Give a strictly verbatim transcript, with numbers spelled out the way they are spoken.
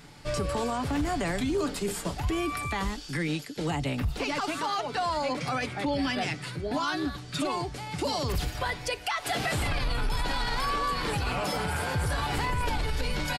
to pull off another beautiful big fat Greek wedding. Take, yeah, a, take photo. a photo. All right, pull my neck. One, two, pull. But you got to